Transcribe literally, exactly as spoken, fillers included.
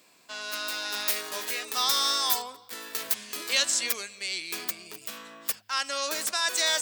Pokemon, it's you and me. I know it's my